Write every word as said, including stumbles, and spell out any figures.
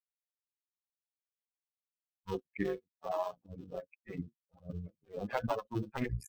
اوكي. اقول لك ايه، أقول لك إيه. بحب على طول حاجه